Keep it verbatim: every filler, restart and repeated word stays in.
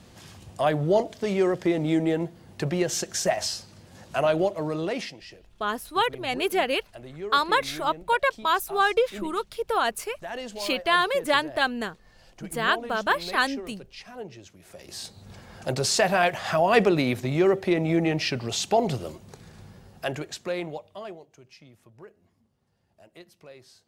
I want the European Union to be a success, and I want a relationship. Password ম্যানেজারের আমার সবকটা পাসওয়ার্ডই সুরক্ষিত আছে সেটা আমি জানতাম না। যাক বাবা, শান্তি। And to set out how I believe the European Union should respond to them, and to explain what I want to achieve for Britain and its place